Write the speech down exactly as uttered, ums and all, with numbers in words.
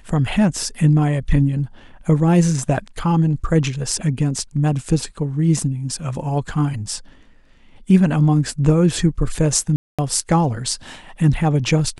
From hence, in my opinion, arises that common prejudice against metaphysical reasonings of all kinds, even amongst those who profess themselves scholars and have a just